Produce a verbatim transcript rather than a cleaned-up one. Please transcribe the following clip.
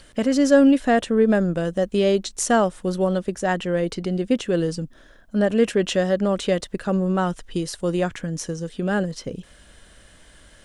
Yet it is only fair to remember that the age itself was one of exaggerated individualism, and that literature had not yet become a mouthpiece for the utterances of humanity.